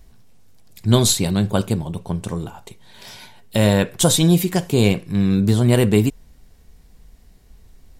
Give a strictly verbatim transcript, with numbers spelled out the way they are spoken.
non siano in qualche modo controllati. Eh, ciò significa che mh, bisognerebbe evitare